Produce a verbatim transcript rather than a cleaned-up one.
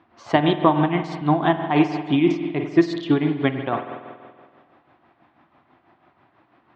Semi-permanent snow and ice fields exist during winter.